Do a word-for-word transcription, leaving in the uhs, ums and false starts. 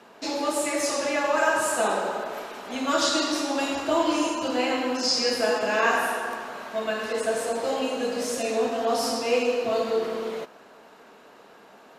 Com você sobre a oração. E nós tivemos um momento tão lindo, né, uns dias atrás, uma manifestação tão linda do Senhor no nosso meio, quando